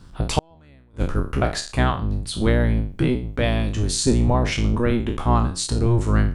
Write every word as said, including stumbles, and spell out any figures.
A tall man with a perplexed countenance, wearing a big badge with City Marshal engraved upon it, stood over him.